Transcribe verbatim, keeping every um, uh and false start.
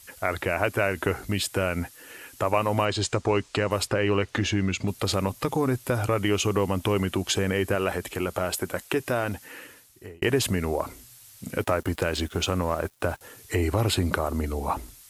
Älkää hätäilkö, mistään tavanomaisesta poikkeavasta ei ole kysymys, mutta sanottakoon, että Radio Sodoman toimitukseen ei tällä hetkellä päästetä ketään, ei edes minua. Tai pitäisikö sanoa, että ei varsinkaan minua.